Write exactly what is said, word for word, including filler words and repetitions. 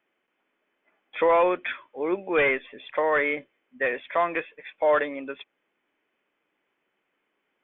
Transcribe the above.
Throughout Uruguay's history, the strongest exporting industry